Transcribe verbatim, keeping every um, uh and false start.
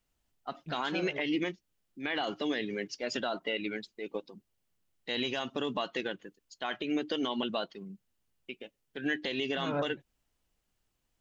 अब कहानी अच्छा में भाई। एलिमेंट्स मैं डालता हूँ। एलिमेंट्स कैसे डालते हैं एलिमेंट्स, देखो तुम। टेलीग्राम पर वो बातें करते थे, स्टार्टिंग में तो नॉर्मल बातें हुई, ठीक है। फिर उन्हें हाँ टेलीग्राम पर भाई।